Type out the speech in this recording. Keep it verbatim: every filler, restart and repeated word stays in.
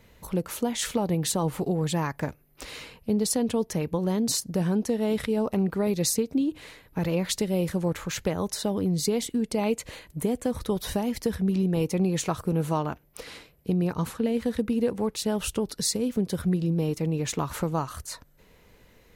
mogelijk flashflooding zal veroorzaken. In de Central Tablelands, de Hunter-regio en Greater Sydney, waar de ergste regen wordt voorspeld, zal in zes uur tijd dertig tot vijftig millimeter neerslag kunnen vallen. In meer afgelegen gebieden wordt zelfs tot zeventig millimeter neerslag verwacht.